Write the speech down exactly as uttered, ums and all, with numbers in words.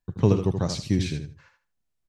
for political prosecution.